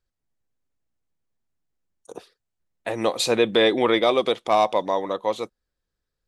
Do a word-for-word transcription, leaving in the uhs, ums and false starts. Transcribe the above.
Eh no, sarebbe un regalo per Papa, ma una cosa